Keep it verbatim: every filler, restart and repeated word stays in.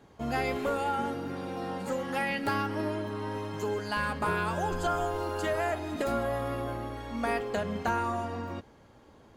Ngày mưa dù ngày nắng, dù là bão giông trên đời, mẹ tần tao